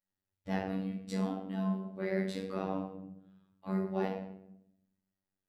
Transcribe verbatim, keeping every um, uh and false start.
that when you don't know where to go or what